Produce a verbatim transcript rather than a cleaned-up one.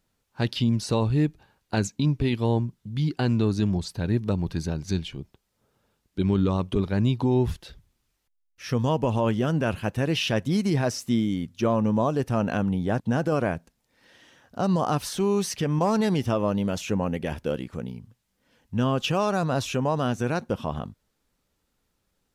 حکیم صاحب از این پیغام بی اندازه مضطرب و متزلزل شد. به ملا عبدالغنی گفت: شما بهائیان در خطر شدیدی هستید، جان و مالتان امنیت ندارد. اما افسوس که ما نمیتوانیم از شما نگهداری کنیم. ناچارم از شما معذرت بخواهم.